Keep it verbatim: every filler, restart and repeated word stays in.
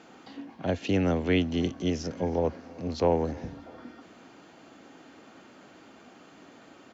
афина выйди из золы